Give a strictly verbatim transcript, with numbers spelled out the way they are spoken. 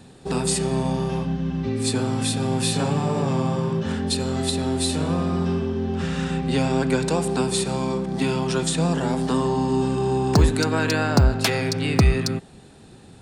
На все, все, все, все, все, все, все. Я готов на все, мне уже все равно. Пусть говорят, я им не верю.